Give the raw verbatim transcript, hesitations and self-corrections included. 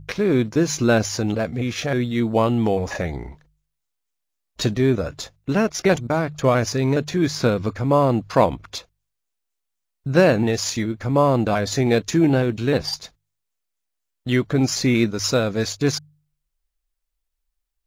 conclude this lesson, let me show you one more thing. To do that, let's get back to isinger two server command prompt. Then issue command isinger two node list. You can see the service disk